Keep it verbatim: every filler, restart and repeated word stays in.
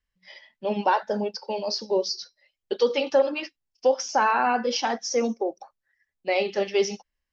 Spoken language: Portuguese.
não bata muito com o nosso gosto. Eu tô tentando me forçar a deixar de ser um pouco, né? Então, de vez em